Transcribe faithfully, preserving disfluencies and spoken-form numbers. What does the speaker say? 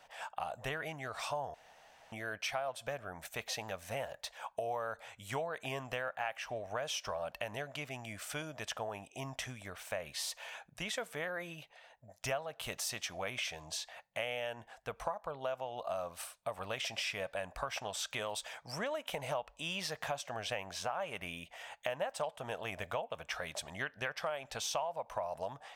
Uh, they're in your home, your child's bedroom fixing a vent, or you're in their actual restaurant and they're giving you food that's going into your face. These are very delicate situations, and the proper level of, of relationship and personal skills really can help ease a customer's anxiety, and that's ultimately the goal of a tradesman. You're, they're trying to solve a problem,